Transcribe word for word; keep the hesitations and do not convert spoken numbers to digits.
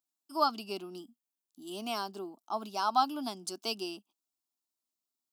ಅವರಿಗೆ ಋಣಿ. ಏನೇ ಆದ್ರೂ ಅವ್ರು ಯಾವಾಗ್ಲೂ ನನ್ ಜೊತೆಗೆ